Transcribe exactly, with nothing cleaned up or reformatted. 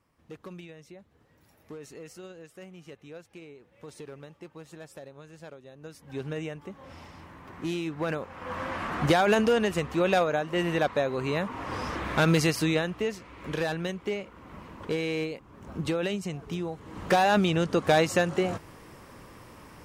de convivencia, pues eso, estas iniciativas que posteriormente pues las estaremos desarrollando, Dios mediante. Y bueno, ya hablando en el sentido laboral desde la pedagogía, a mis estudiantes realmente eh, yo les incentivo cada minuto, cada instante